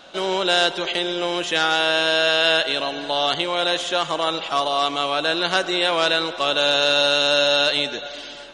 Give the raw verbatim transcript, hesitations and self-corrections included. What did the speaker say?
لا تحلوا شعائر الله ولا الشهر الحرام ولا الهدي ولا القلائد